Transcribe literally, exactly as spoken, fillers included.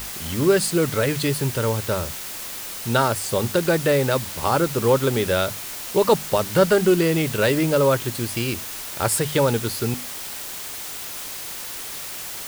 యూఎస్లో డ్రైవ్ చేసిన తర్వాత నా సొంత గడ్డ అయిన భారత్ రోడ్ల మీద ఒక పద్ధతంటూ లేని డ్రైవింగ్ అలవాట్లు చూసి అసహ్యం అనిపిస్తుంది.